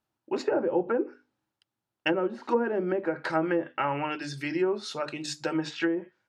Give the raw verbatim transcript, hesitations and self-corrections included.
we'll just have it open, and I'll just go ahead and make a comment on one of these videos so I can just demonstrate